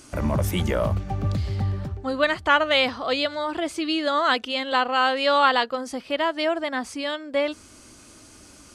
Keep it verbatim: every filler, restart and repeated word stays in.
Morcillo. Muy buenas tardes. Hoy hemos recibido aquí en la radio a la consejera de Ordenación del